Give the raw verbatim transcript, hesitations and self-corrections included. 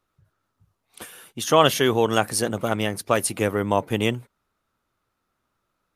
He's trying to shoehorn Lacazette and Aubameyang to play together, in my opinion.